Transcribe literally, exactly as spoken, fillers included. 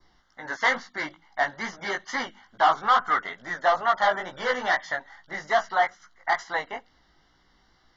in the same speed, and this gear three does not rotate. This does not have any gearing action. This just like acts like a